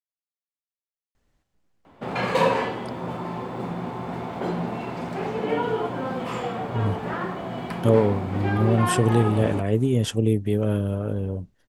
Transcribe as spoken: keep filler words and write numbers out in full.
مم. اه يعني هو انا في شغلي ال- العادي، شغلي بيبقى